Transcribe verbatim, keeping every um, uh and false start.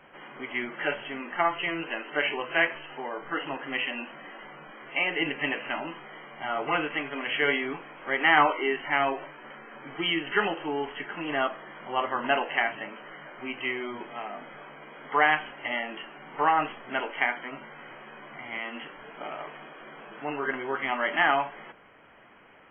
We do custom costumes and special effects for personal commissions and independent films. Uh, one of the things I'm going to show you right now is how we use Dremel tools to clean up a lot of our metal castings. We do uh, brass and bronze metal casting, and uh, one we're going to be working on right now